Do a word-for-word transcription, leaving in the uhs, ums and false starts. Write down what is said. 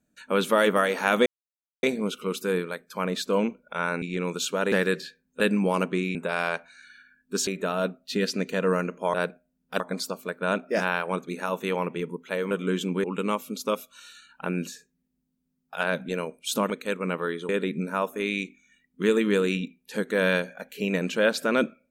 I was very, very heavy. I was close to like twenty stone, and you know, the sweaty I did, I didn't want to be the the see dad chasing the kid around the park and stuff like that. Yeah. Uh, I wanted to be healthy. I wanted to be able to play with it, losing weight old enough and stuff. And uh, you know, starting a kid whenever he's kid, eating healthy, really, really took a, a keen interest in it.